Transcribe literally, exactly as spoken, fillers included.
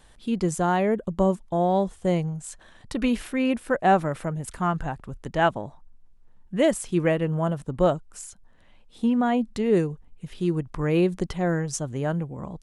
He desired, above all things, to be freed forever from his compact with the devil. This, he read in one of the books, he might do if he would brave the terrors of the underworld.